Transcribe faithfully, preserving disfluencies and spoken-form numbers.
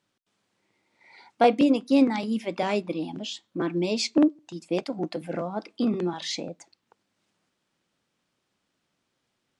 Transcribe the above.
Wy binne gjin naïve deidreamers, mar minsken dy't witte hoe't de wrâld yninoar sit.